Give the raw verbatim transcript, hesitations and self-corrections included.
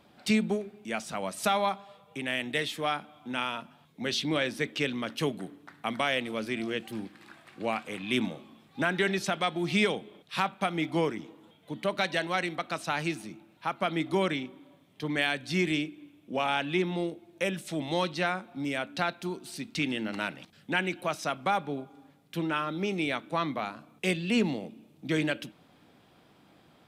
Taratibu ya sawasawa inaendeshwa na Mheshimiwa Ezekiel Machogu ambaye ni waziri wetu wa elimu. Na ndio ni sababu hiyo hapa Migori kutoka Januari mpaka saa hizi hapa Migori tumeajiri walimu elfu moja mia tatu sitini na nane. Na ni kwa sababu tunaamini ya kwamba elimu ndio inatu